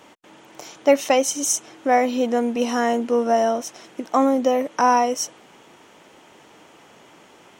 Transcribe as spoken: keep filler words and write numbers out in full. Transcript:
Their faces were hidden behind blue veils, with only their eyes